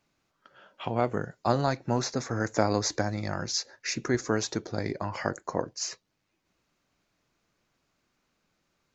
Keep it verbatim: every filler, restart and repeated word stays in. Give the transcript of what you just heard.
However, unlike most of her fellow Spaniards, she prefers to play on hard courts.